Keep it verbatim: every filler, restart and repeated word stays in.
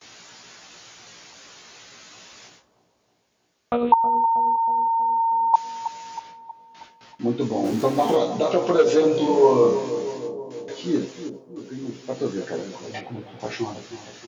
Muito bom. Então dá pra, dá pra, por exemplo, aqui, eu tenho, pra tu ver, cara, eu tô apaixonado.